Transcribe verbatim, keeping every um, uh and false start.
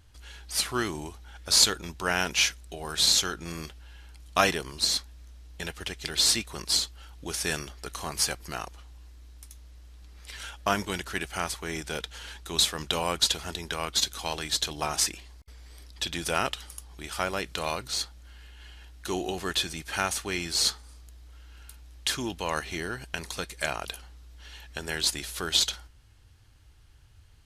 through a certain branch or certain items in a particular sequence within the concept map. I'm going to create a pathway that goes from dogs to hunting dogs to collies to lassie. To do that, we highlight dogs, go over to the Pathways toolbar here and click Add. And there's the first